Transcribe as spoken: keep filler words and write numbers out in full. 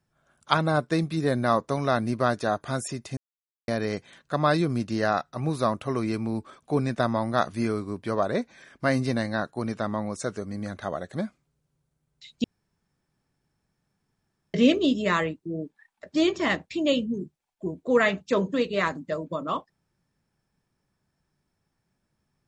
အာဏာသိမ်းပြီးတဲ့နောက် သုံးလနီးပါးကြာ ဖမ်းဆီးထိန်းသိမ်းခံခဲ့ရတဲ့ ကမာရွတ်မီဒီယာအမှုဆောင်ထုတ်လုပ်ရေးမှူး ကိုနေသန်မောင်က ဗွီအိုအေကို ပြောပါတယ်။ မအင်ကြင်းနိုင်က ကိုနေသန်မောင်ကို ဆက်သွယ်မေးမြန်းထားပါတယ်။ သတင်းမီဒီယာတွေကိုအပြင်းထန်ဖိနှိပ်မှုကိုကိုယ်တိုင်ကြုံတွေ့ခဲ့ရသူတဦးပေါ့နော်